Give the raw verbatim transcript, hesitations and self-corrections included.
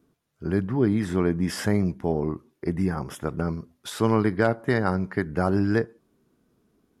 Le due isole di Saint Paul e di Amsterdam sono legate anche dalle